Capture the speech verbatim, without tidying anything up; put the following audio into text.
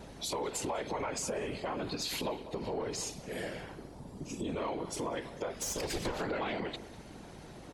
So it's like when I say kind of just float the voice, yeah. You know, it's like that's, that's a different language.